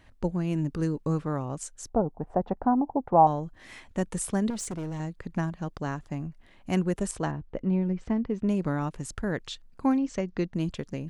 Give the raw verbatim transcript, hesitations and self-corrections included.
boy in the blue overalls spoke with such a comical drawl that the slender city lad could not help laughing, and with a slap that nearly sent his neighbor off his perch, Corny said good-naturedly,